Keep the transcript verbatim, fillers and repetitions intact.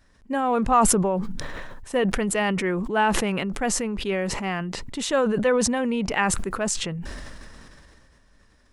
"No, impossible," said Prince Andrew, laughing and pressing Pierre's hand, to show that there was no need to ask the question.